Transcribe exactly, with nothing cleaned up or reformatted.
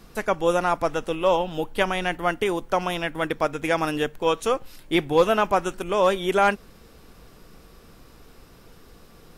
పుస్తక బోధనా పద్ధతుల్లో ముఖ్యమైనటువంటి ఉత్తమమైనటువంటి పద్ధతిగా మనం చెప్పుకోవచ్చు. ఈ బోధనా పద్ధతుల్లో ఇలాంటి